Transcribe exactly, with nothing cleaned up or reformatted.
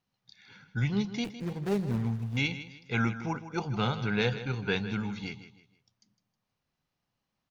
L'unité urbaine de Louviers est le pôle urbain de l'aire urbaine de Louviers.